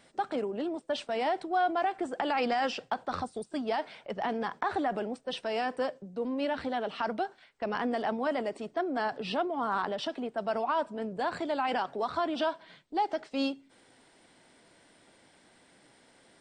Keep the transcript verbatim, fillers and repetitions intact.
تفتقر للمستشفيات ومراكز العلاج التخصصية، إذ أن أغلب المستشفيات دمر خلال الحرب، كما أن الأموال التي تم جمعها على شكل تبرعات من داخل العراق وخارجه لا تكفي